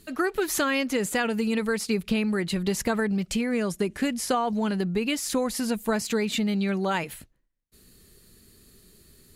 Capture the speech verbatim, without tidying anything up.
A group of scientists out of the University of Cambridge have discovered materials that could solve one of the biggest sources of frustration in your life.